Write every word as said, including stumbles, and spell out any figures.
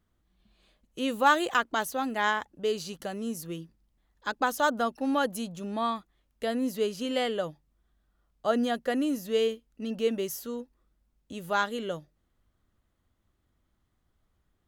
Ivoire akpasoanga beji kanizue. Akpaso adankumo di jumo kanizue jilelo. Onia kanizue ningembesu ivoire lo.